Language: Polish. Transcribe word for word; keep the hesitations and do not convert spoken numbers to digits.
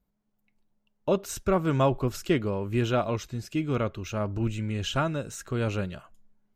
Od sprawy Małkowskiego wieża olsztyńskiego ratusza budzi mieszane skojarzenia.